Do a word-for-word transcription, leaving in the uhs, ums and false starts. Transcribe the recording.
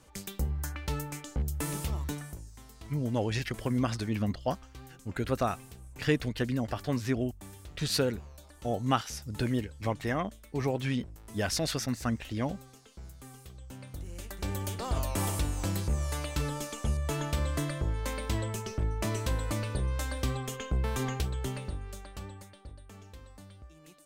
Nous, on enregistre le premier mars deux mille vingt-trois. Donc toi, tu as créé ton cabinet en partant de zéro, tout seul, en mars deux mille vingt et un. Aujourd'hui, il y a cent soixante-cinq clients.